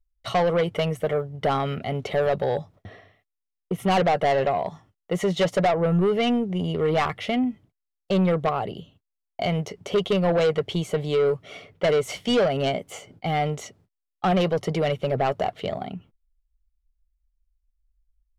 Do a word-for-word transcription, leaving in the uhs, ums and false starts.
tolerate things that are dumb and terrible. It's not about that at all. This is just about removing the reaction in your body and taking away the piece of you that is feeling it and unable to do anything about that feeling.